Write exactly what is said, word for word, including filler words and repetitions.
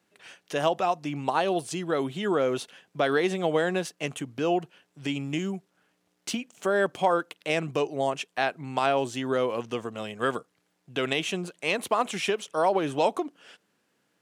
to help out the Mile Zero heroes by raising awareness and to build the new Teat Fair Park and boat launch at Mile Zero of the Vermilion River. Donations and sponsorships are always welcome.